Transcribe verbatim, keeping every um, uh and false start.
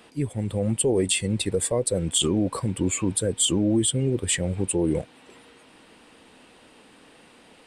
异黄酮作为前提的发展植物抗毒素在植物微生物的相互作用。